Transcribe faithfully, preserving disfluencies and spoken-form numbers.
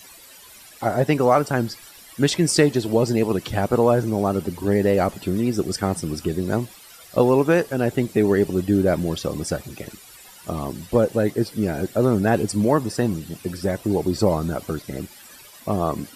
I, I think a lot of times Michigan State just wasn't able to capitalize on a lot of the grade A opportunities that Wisconsin was giving them a little bit, and I think they were able to do that more so in the second game. Um, but like, it's yeah. Other than that, it's more of the same, exactly what we saw in that first game. Um,